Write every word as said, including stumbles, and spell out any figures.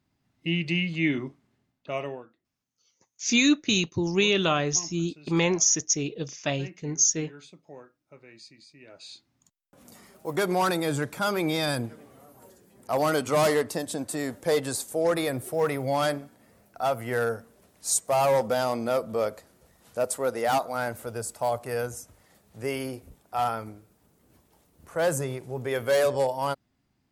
e d u dot org. Few people realize the immensity of vacancy. Thank you for your support of A C C S. Well, good morning. As you're coming in, I want to draw your attention to pages forty and forty-one of your spiral-bound notebook. That's where the outline for this talk is. The um, Prezi will be available on